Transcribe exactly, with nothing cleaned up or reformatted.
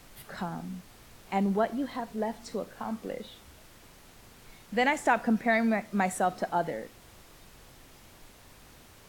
come and what you have left to accomplish. Then I stopped comparing my, myself to others.